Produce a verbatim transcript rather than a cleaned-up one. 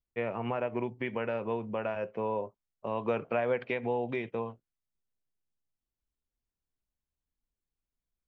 कि हमारा ग्रुप भी बड़ा बहुत बड़ा है, तो अगर प्राइवेट कैब होगी तो।